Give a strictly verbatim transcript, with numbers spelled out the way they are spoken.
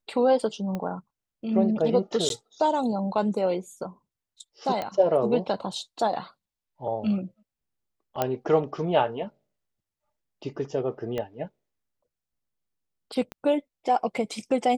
교회에서 주는 거야. 음 그러니까 이것도 힌트. 숫자랑 연관되어 있어. 숫자야. 두 숫자라고? 글자 다 숫자야. 어. 음. 아니, 그럼 금이 아니야? 뒷글자가 금이 아니야? 뒷글자 오케이 뒷글자